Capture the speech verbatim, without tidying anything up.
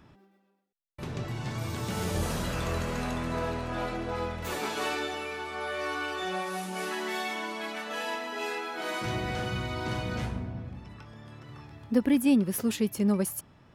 Добрый день, вы слушаете новости